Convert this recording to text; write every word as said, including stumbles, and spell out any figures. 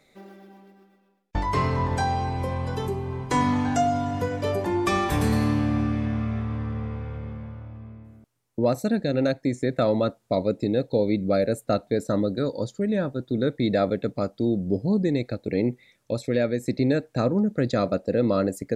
වසර ගණනක් තිස්සේ තවමත් පවතින කොවිඩ් වෛරස් තත්ත්වය සමග ඔස්ට්‍රේලියාව තුළ පීඩාවට පත් වූ බොහෝ දෙනෙක් අතුරින් ඔස්ට්‍රේලියාවේ සිටින තරුණ ප්‍රජාව අතර මානසික